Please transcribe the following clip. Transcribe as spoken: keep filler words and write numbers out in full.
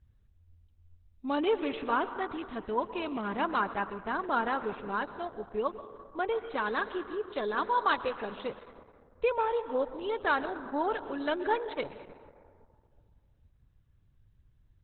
મને વિશ્વાસ નથી થતો કે મારા માતાપિતા મારા વિશ્વાસનો ઉપયોગ મને ચાલાકીથી ચલાવવા માટે કરશે. તે મારી ગોપનીયતાનું ઘોર ઉલ્લંઘન છે.